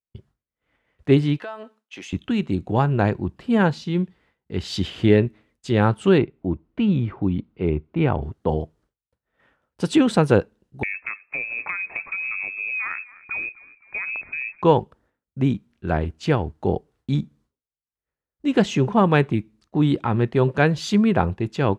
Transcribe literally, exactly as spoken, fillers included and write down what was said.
第二工就是对着原来有疼心的实现，诚做有智慧的调度。十九三十讲，你来照顾伊。你甲想看觅伫规暗的中间，什么人伫照